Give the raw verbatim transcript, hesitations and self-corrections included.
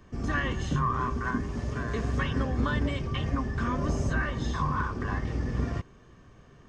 No, habla inglés. If ain't no money, ain't no conversation. No, habla inglés.